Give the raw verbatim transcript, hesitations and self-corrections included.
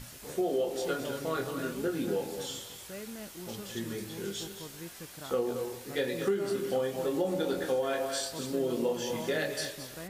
four watts down to five hundred milliwatts on two meters. So again, it proves the point, the longer the coax, the more loss you get.